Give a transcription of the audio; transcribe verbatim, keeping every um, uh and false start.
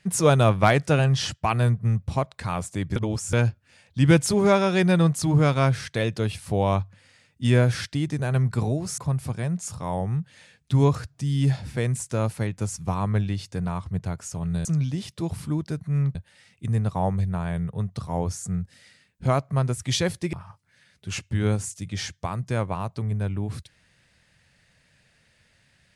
Zu einer weiteren spannenden Podcast-Episode. Liebe Zuhörerinnen und Zuhörer, stellt euch vor, ihr steht in einem großen Konferenzraum. Durch die Fenster fällt das warme Licht der Nachmittagssonne. Lichtdurchfluteten in den Raum hinein und draußen hört man das geschäftige. Du spürst die gespannte Erwartung in der Luft.